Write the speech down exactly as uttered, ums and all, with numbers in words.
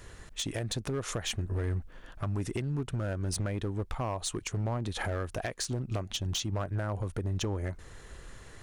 She entered the refreshment room, and with inward murmurs made a repast which reminded her of the excellent luncheon she might now have been enjoying.